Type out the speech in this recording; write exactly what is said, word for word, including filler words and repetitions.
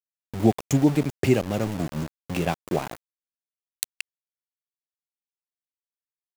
Guok tugo gi mpira marambulu gi rakwaro.